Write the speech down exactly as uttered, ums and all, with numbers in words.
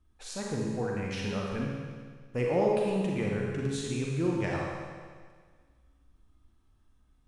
Second ordination of him, they all came together to the city of Gilgal.